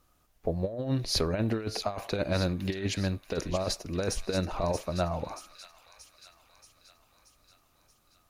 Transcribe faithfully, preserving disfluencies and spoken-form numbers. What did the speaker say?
Pomone surrendered after an engagement that lasted less than half an hour.